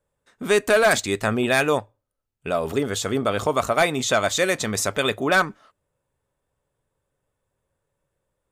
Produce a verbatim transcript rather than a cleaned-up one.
ותלשתי את המילה לא. לעוברים ושבים ברחוב אחריי נשאר השלט שמספר לכולם